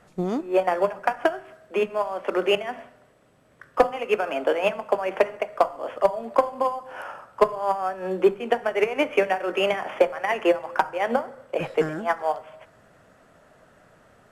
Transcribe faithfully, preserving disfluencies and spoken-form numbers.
¿Mm? Y en algunos casos dimos rutinas con el equipamiento, teníamos como diferentes combos, o un combo con distintos materiales y una rutina semanal que íbamos cambiando. Este, uh-huh. Teníamos